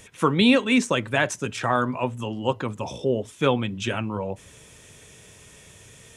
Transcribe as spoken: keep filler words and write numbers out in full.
For me, at least, like, that's the charm of the look of the whole film in general.